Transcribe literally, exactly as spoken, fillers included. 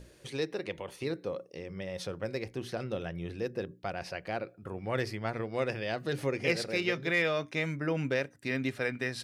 Newsletter, que por cierto, eh, me sorprende que esté usando la newsletter para sacar rumores y más rumores de Apple, porque es que repente... yo creo que en Bloomberg tienen diferentes